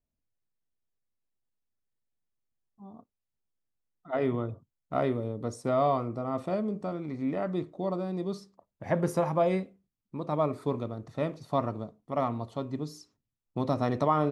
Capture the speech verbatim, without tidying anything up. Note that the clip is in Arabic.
ايوه ايوه ايوه أيوة. بس اه انت انا فاهم انت اللعب الكوره ده يعني. بص بحب الصراحه بقى ايه، المتعه بقى الفرجه بقى، انت فاهم، تتفرج بقى تتفرج على الماتشات دي. بص متعه تانية طبعا.